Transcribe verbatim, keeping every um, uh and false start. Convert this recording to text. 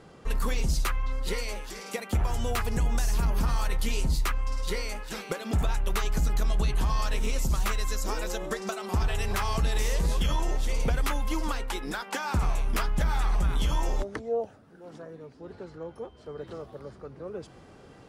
Yeah, gotta keep on moving no matter how hard it gets. Yeah, better move out the way cause I'm coming with harder hits. My head is as hard as a brick, but I'm harder than all of this. You better move, you might get knocked out, knocked out. You. Odio los aeropuertos, loco, sobre todo por los controles.